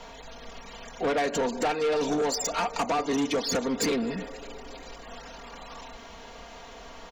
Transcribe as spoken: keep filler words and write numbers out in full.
whether it was Daniel who was about the age of seventeen,